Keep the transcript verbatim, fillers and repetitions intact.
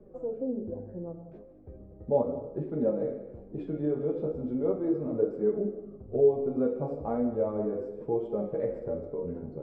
So schön mit dir kümmern. Moin, ich bin Janek. Ich studiere Wirtschaftsingenieurwesen an der C R U und bin seit fast einem Jahr jetzt Vorstand für Externes bei Unikonzert.